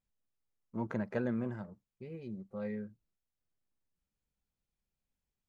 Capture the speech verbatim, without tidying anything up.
ممكن اتكلم منها، اوكي طيب.